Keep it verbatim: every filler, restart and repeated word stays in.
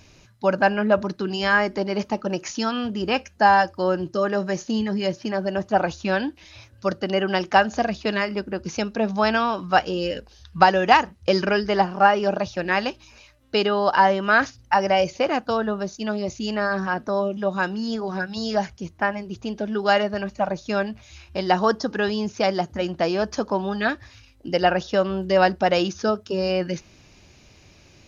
por darnos la oportunidad de tener esta conexión directa con todos los vecinos y vecinas de nuestra región, por tener un alcance regional. Yo creo que siempre es bueno eh, valorar el rol de las radios regionales, pero además agradecer a todos los vecinos y vecinas, a todos los amigos, amigas que están en distintos lugares de nuestra región, en las ocho provincias, en las treinta y ocho comunas de la región de Valparaíso, que